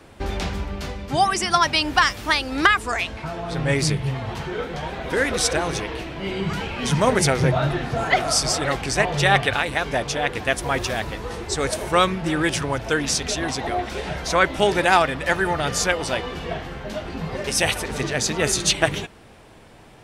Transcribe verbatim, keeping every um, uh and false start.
What was it like being back playing Maverick? It was amazing. Very nostalgic. There's moments I was like, oh, this is, you know, because that jacket, I have that jacket. That's my jacket. So it's from the original one thirty-six years ago. So I pulled it out, and everyone on set was like, is that the, I said, yes, it's a jacket.